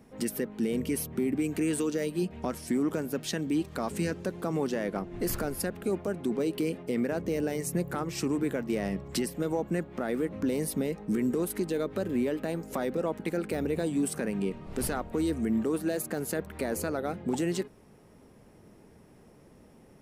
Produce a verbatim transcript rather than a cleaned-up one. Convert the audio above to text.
जिससे प्लेन की स्पीड भी इंक्रीज हो जाएगी और फ्यूल कंजप्शन भी काफी हद तक कम हो जाएगा। इस कंसेप्ट के ऊपर दुबई के एमिरात एयरलाइंस ने काम शुरू भी कर दिया है, जिसमें वो अपने प्राइवेट प्लेन्स में विंडोज की जगह पर रियल टाइम फाइबर ऑप्टिकल कैमरे का यूज करेंगे। वैसे आपको ये विंडोज लेस कंसेप्ट कैसा लगा मुझे नीचे